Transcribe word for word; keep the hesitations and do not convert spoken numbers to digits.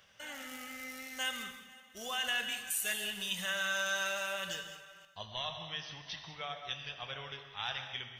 അല്ലാഹുവെ സൂക്ഷിക്കുക എന്ന് അവരോട് ആരെങ്കിലും